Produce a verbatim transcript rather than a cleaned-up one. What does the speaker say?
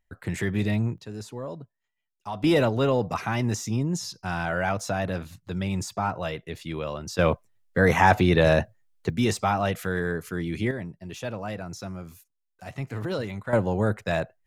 contributing to this world, albeit a little behind the scenes uh, or outside of the main spotlight, if you will. And so very happy to to be a spotlight for for you here and, and to shed a light on some of, I think, the really incredible work that